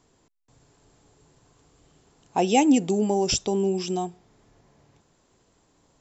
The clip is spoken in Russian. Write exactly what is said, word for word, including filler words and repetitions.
а я не думала что нужно